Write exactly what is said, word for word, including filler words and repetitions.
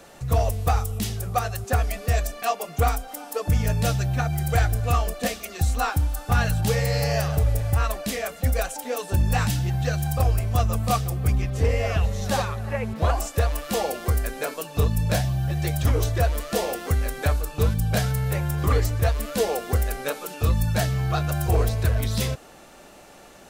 called Pop. And by the time your next album drop, there'll be another copy rap clone taking your slot. Might as well, I don't care if you got skills or not, you're just phony motherfucker, we can tell. Stop. Take one step forward and never look back, and take two steps forward and never look back, take three steps forward and never look back. By the fourth step you see